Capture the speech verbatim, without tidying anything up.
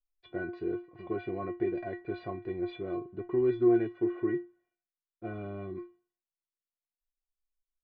expensive. Of course, you want to pay the actor something as well. The crew is doing it for free. Um,